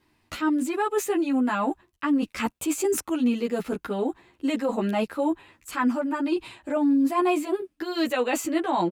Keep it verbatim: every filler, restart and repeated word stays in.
थामजिबा बोसोरनि उनाव आंनि खाथिसिन स्कुलनि लोगोफोरखौ लोगो हमनायखौ सानहरनानै रंजानायजों गोजावगासिनो दं।